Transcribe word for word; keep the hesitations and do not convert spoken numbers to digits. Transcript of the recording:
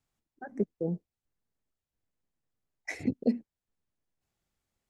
Práctico.